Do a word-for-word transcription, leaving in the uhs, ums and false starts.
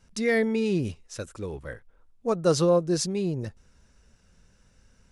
"Dear me," said Clover, "what does all this mean?"